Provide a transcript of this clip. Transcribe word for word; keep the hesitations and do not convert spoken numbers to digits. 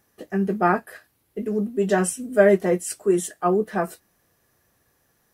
and the back, it would be just very tight squeeze. I would have